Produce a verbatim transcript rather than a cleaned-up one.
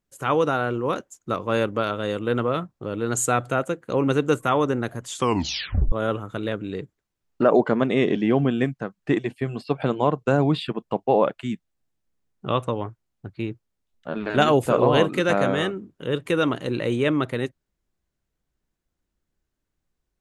تتعود على الوقت، لا غير بقى، غير لنا بقى، غير لنا الساعة بتاعتك أول ما تبدأ تتعود إنك هتشتغل، غيرها خليها بالليل. لا وكمان ايه، اليوم اللي انت بتقلب فيه من الصبح للنهار ده وش بتطبقه اكيد. اه طبعا، أكيد. لان لا انت وف... اه وغير انت كده كمان، غير كده ما... الأيام ما كانت